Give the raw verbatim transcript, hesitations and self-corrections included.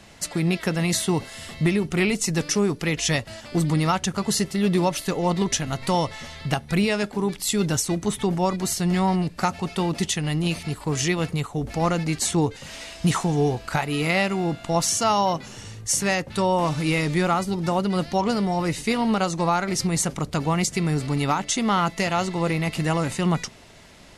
koji nikada nisu bili u prilici da čuju priče uzbunjivača, kako se ti ljudi uopšte odluče na to da prijave korupciju, da se upuste u borbu sa njom, kako to utiče na njih, njihov život, njihovu porodicu, njihovu karijeru, posao. Sve to je bio razlog da odemo da pogledamo ovaj film. Razgovarali smo i sa protagonistima i uzbunjivačima, a te razgovore i neke delove filma